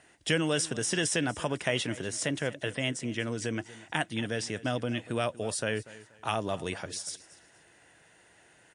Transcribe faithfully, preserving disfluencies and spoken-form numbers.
journalists for The Citizen, a publication for the Centre of Advancing Journalism at the University of Melbourne, who are also our lovely hosts.